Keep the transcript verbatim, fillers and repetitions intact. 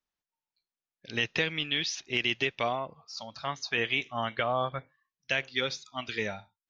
Les terminus et les départs sont transférés en gare d'Agios Andreas.